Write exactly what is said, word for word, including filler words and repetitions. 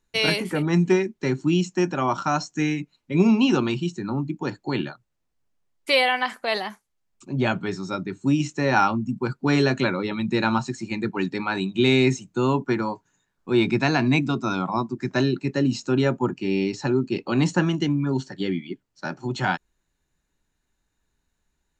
Eh, sí, Prácticamente te fuiste, trabajaste en un nido, me dijiste, ¿no? Un tipo de escuela. sí, era una escuela. Ya, pues, o sea, te fuiste a un tipo de escuela, claro, obviamente era más exigente por el tema de inglés y todo, pero, oye, ¿qué tal la anécdota, de verdad? ¿Tú qué tal, qué tal historia? Porque es algo que honestamente a mí me gustaría vivir. O sea, pucha,